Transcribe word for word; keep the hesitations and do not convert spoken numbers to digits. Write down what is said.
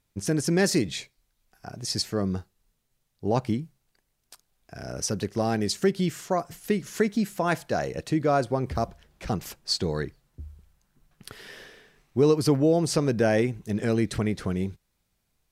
and send us a message. Uh, this is from Lockie. Uh, the subject line is Freaky Fr- F- Freaky Fife Day, a two guys, one cup cunf story. Well, it was a warm summer day in early twenty twenty.